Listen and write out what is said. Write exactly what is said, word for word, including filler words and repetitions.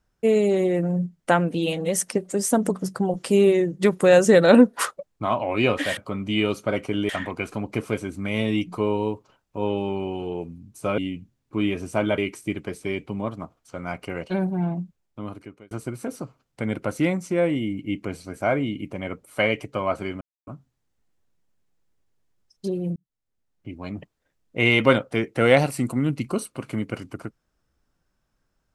Eh, También es que pues tampoco es como que yo pueda hacer algo. No, obvio, o sea, con Dios para que le... Tampoco es como que fueses médico o, ¿sabes? Y pudieses hablar y extirpe ese tumor, no, o sea, nada que ver. Ujú. Lo mejor que puedes hacer es eso, tener paciencia y, y pues rezar y, y tener fe de que todo va a salir mejor, ¿no? Sí. Y bueno, Eh, bueno, te, te voy a dejar cinco minuticos porque mi perrito creo